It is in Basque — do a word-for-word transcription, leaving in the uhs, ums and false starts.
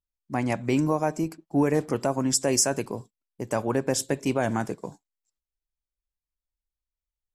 Baina behingoagatik gu ere protagonista izateko, eta gure perspektiba emateko.